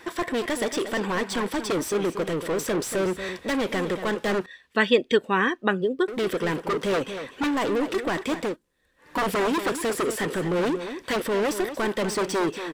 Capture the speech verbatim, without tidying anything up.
Phát huy các giá trị văn hóa trong phát triển du lịch của thành phố Sầm Sơn đang ngày càng được quan tâm và hiện thực hóa bằng những bước đi việc làm cụ thể, mang lại những kết quả thiết thực. Cùng với việc xây dựng sản phẩm mới, thành phố rất quan tâm duy trì